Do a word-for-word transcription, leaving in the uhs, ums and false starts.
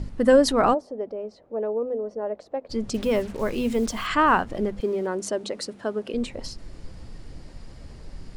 But those were also the days when a woman was not expected to give or even to have an opinion on subjects of public interest.